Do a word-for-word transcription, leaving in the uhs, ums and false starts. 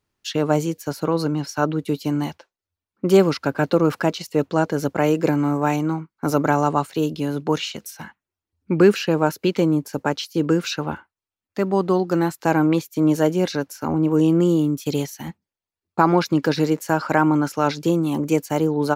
возиться с розами в саду тёти Нет. Девушка, которую в качестве платы за проигранную войну забрала во Фригию сборщица. Бывшая воспитанница почти бывшего. Тебо долго на старом месте не задержится, у него иные интересы. Помощника жреца храма наслаждения, где царил узаконенный